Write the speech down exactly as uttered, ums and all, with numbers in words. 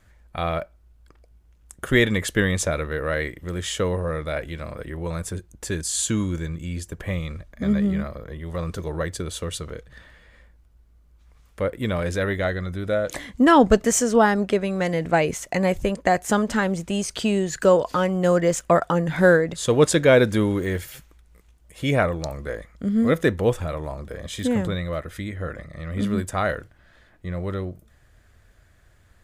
uh, create an experience out of it, right? Really show her that, you know, that you're willing to, to soothe and ease the pain, and mm-hmm. that, you know, you're willing to go right to the source of it. But, you know, is every guy going to do that? No, but this is why I'm giving men advice. And I think that sometimes these cues go unnoticed or unheard. So what's a guy to do if he had a long day? Mm-hmm. What if they both had a long day and she's yeah. complaining about her feet hurting? You know, he's mm-hmm. really tired. You know, what do...